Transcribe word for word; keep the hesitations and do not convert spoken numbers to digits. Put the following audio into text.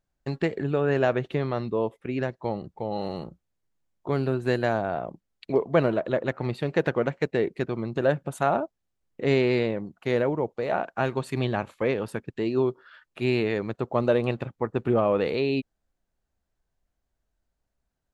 Lo de la vez que me mandó Frida con, con, con los de la, bu- bueno, la, la, la comisión que te acuerdas que te, que te comenté la vez pasada, eh, que era europea, algo similar fue, o sea, que te digo que me tocó andar en el transporte privado de